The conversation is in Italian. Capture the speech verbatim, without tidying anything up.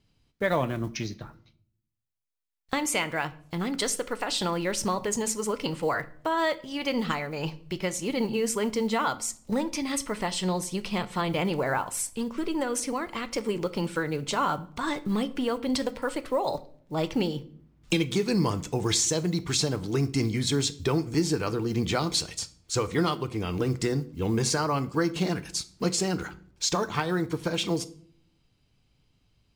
però ne hanno uccisi tanti. I'm Sandra, and I'm just the professional your small business was looking for. But you didn't hire me because you didn't use LinkedIn Jobs. LinkedIn has professionals you can't find anywhere else, including those who aren't actively looking for a new job, but might be open to the perfect role, like me. In a given month, over seventy percent of LinkedIn users don't visit other leading job sites. So if you're not looking on LinkedIn, you'll miss out on great candidates, like Sandra. Start hiring professionals